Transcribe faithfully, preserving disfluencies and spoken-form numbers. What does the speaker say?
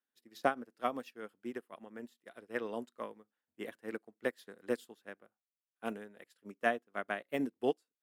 Dus die we samen met de traumachirurgen bieden voor allemaal mensen die uit het hele land komen, die echt hele complexe letsels hebben aan hun extremiteiten, waarbij en het bot